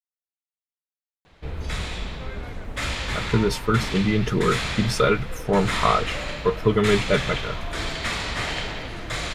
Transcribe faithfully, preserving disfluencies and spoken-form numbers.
After this first Indian tour, he decided to perform Hajj, or pilgrimage at Mecca.